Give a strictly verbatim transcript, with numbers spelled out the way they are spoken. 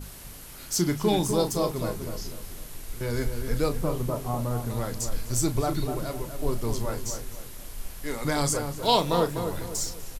See, the coons love talking like this. Yeah, they, they love talking about our American rights, as if black people would ever afford those rights. You know, now it's like, oh, American rights.